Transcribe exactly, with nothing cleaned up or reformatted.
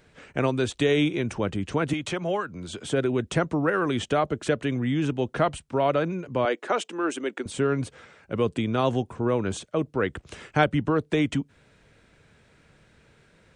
And on this day in twenty twenty, Tim Hortons said it would temporarily stop accepting reusable cups brought in by customers amid concerns about the novel coronavirus outbreak. Happy birthday to